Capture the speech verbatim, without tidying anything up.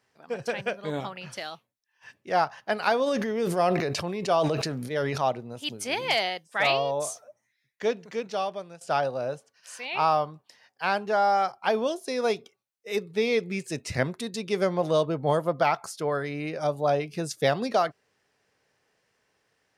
from a tiny little yeah. ponytail. Yeah, and I will agree with Veronica. Tony Jaa looked very hot in this he movie. He did, right? So, good good job on the stylist. See? Um, and uh, I will say, like, it, they at least attempted to give him a little bit more of a backstory of, like, his family got